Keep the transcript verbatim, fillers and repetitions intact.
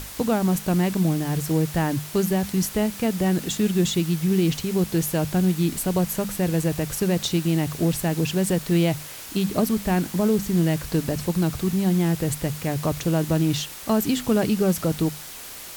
fogalmazta meg Molnár Zoltán. Hozzáfűzte, kedden sürgősségi gyűlést hívott össze a Tanügyi Szabad Szakszervezetek Szövetségének országos vezetője, így azután valószínűleg többet fognak tudni a nyáltesztekkel kapcsolatban is. Az iskola igazgató